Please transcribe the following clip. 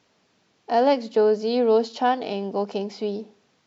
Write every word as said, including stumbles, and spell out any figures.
Alex Josey Rose Chan and Goh Keng Swee